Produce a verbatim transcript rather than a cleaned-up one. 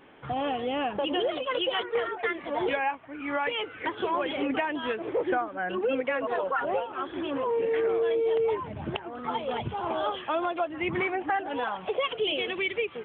Oh, yeah. You got to you got to tell Santa. Yeah, you're right. That's what you Ganges. Start, man. From Ganges. Oh my God, does he believe in Santa now? Exactly. You're going to read the people.